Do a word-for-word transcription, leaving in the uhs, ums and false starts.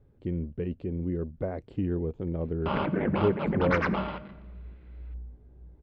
fucking bacon. We are back here with another book club.